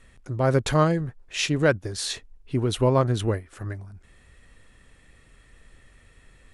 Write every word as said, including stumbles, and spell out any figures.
and by the time she read this, he was well on his way from England.